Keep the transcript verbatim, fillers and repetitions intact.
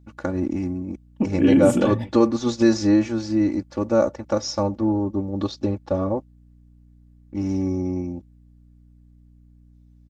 cara, e, e renegar Pois to- é. todos os desejos e, e toda a tentação do, do mundo ocidental. E,